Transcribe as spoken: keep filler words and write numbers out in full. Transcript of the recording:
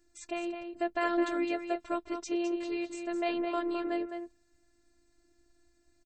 Scale. The boundary of the property includes the main monument.